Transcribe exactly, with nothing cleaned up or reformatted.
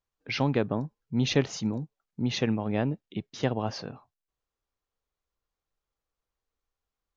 Jean Gabin, Michel Simon, Michel Morgan et Pierre Brasseur.